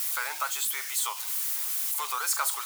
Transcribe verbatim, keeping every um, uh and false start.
aferent acestui episod. Vă doresc ascultare.